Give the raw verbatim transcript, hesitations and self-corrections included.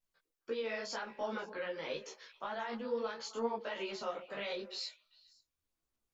pears and pomegranate, but I do like strawberries or grapes.